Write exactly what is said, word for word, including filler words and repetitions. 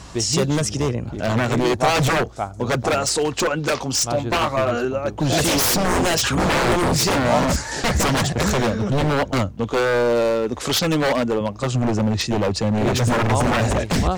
شي الناس كدايرين انا غادي يتراجعوا وغادي صوتوا عندكم ستومبار كلشي سمعنا شكون سمعت بخير نيميرو واحد دونك دونك فرشنا نيميرو واحد دابا ما نبقاوش نقولوا زعما داكشي ديال عاوتاني